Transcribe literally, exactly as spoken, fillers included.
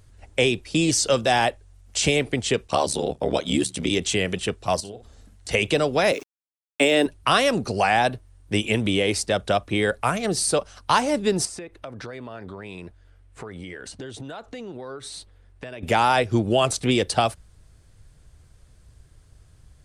a piece of that championship puzzle, or what used to be a championship puzzle, taken away. And I am glad the N B A stepped up here. I am so I have been sick of Draymond Green for years. There's nothing worse than a guy who wants to be a tough